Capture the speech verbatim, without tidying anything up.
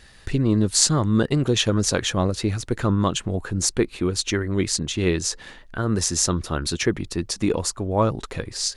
Opinion of some, English homosexuality has become much more conspicuous during recent years, and this is sometimes attributed to the Oscar Wilde case.